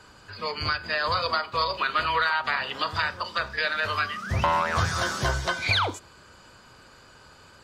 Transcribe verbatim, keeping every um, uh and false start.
ชมมาแซวว่าบางตัวก็เหมือนมโนราบ่าหิมพานต์ต้องสะเทือนอะไรประมาณนี้